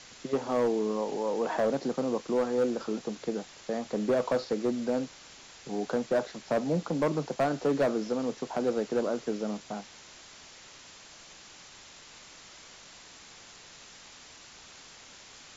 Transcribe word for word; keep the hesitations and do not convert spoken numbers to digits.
فيها و- والحيوانات اللي كانوا بياكلوها هي اللي خلتهم كده، فاهم؟ كان بيئة قاسية جدا وكان في اكشن، فممكن برضه انت فعلا ترجع بالزمن وتشوف حاجة زي كده بآلة الزمن فعلا.